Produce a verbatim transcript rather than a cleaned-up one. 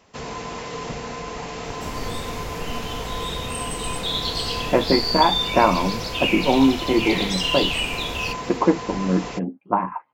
As they sat down at the only table in the place, the crystal merchant laughed.